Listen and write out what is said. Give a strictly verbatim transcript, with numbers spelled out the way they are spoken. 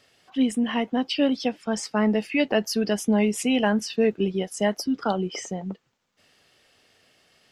Abwesenheit natürlicher Fressfeinde führt dazu, dass Neuseelands Vögel hier sehr zutraulich sind.